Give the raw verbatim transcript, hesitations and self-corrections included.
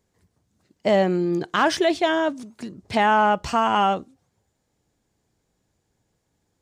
ähm, Arschlöcher per paar